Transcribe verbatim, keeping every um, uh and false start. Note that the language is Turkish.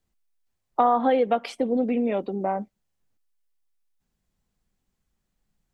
Aa, hayır bak işte bunu bilmiyordum ben.